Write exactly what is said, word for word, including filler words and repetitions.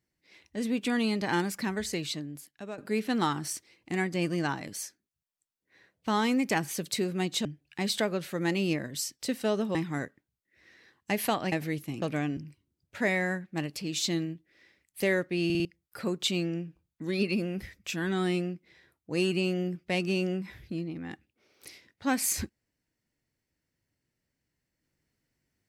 as we journey into honest conversations about grief and loss in our daily lives. Following the deaths of two of my children, I struggled for many years to fill the hole in my heart. I felt like everything: children, prayer, meditation, therapy, coaching, reading, journaling, waiting, begging, you name it. Plus,